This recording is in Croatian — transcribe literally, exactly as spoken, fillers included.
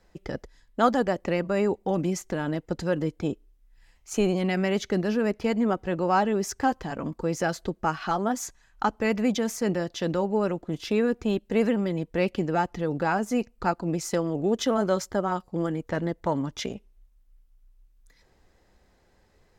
no da ga trebaju obje strane potvrditi. Sjedinjene Američke Države tjednima pregovaraju s Katarom koji zastupa Hamas, a predviđa se da će dogovor uključivati i privremeni prekid vatre u Gazi kako bi se omogućila dostava humanitarne pomoći.